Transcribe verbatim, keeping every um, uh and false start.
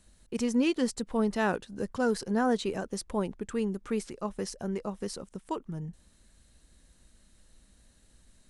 It is needless to point out the close analogy at this point between the priestly office and the office of the footman.